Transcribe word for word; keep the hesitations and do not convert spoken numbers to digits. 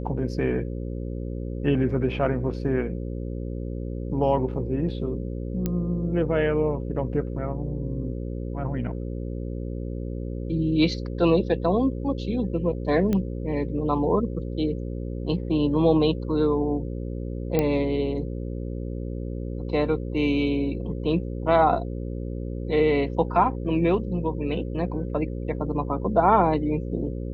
convencer eles a deixarem você logo fazer isso, levar ela, ficar um tempo com ela não, não é ruim, não. E esse também foi até um dos motivos do meu término, é, do meu namoro, porque, enfim, no momento eu, é, eu quero ter um tempo para é, focar no meu desenvolvimento, né? Como eu falei, que eu queria fazer uma faculdade, enfim.